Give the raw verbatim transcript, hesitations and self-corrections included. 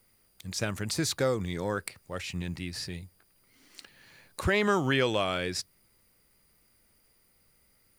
in San Francisco, New York, Washington, D C Kramer realized